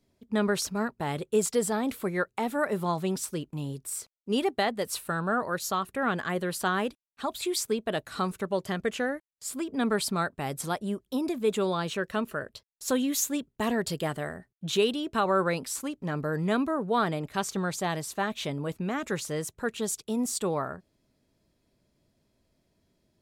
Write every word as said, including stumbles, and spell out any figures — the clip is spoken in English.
Sleep Number Smart Bed is designed for your ever-evolving sleep needs. Need a bed that's firmer or softer on either side? Helps you sleep at a comfortable temperature? Sleep Number Smart Beds let you individualize your comfort, so you sleep better together. J D Power ranks Sleep Number number one in customer satisfaction with mattresses purchased in-store.